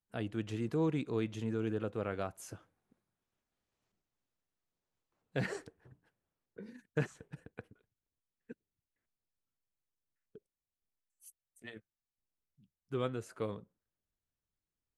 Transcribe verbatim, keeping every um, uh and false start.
Ai tuoi genitori o ai genitori della tua ragazza? Sì, domanda scomoda.